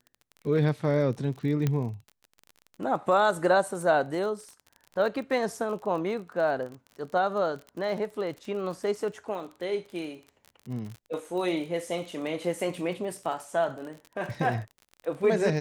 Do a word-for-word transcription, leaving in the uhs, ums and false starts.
Oi, Rafael, tranquilo, irmão? Na paz, graças a Deus. Tava aqui pensando comigo, cara. Eu tava, né, refletindo, não sei se eu te contei que Hum. eu fui recentemente, recentemente mês passado, né? Eu fui Mas é